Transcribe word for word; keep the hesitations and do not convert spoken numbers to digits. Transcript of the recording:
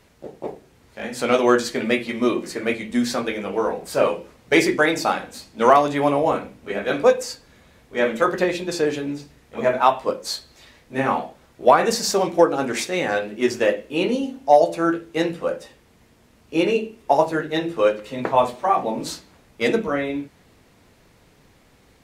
Okay? So in other words, it's going to make you move. It's going to make you do something in the world. So basic brain science, neurology one oh one. We have inputs, we have interpretation decisions, and we have outputs. Now, why this is so important to understand is that any altered input, any altered input can cause problems in the brain